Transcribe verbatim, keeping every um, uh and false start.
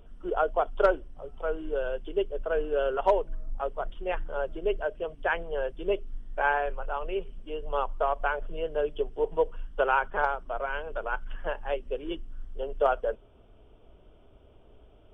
គឺឲ្យគាត់ត្រូវឲ្យត្រូវជានិច្ចឲ្យត្រូវរហូតឲ្យគាត់ឈ្នះជានិច្ចឲ្យខ្ញុំចាញ់ជានិច្ចតែម្ដងនេះយើងមកតតាំងគ្នានៅចំពោះមុខតុលាការបារាំងតុលាការឯករាជ្យនឹងតទៅ